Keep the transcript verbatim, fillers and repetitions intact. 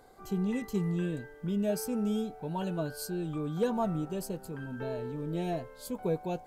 听你的听你，明年是你，我妈里嘛是有一嘛米的些做么呗，有呢是乖乖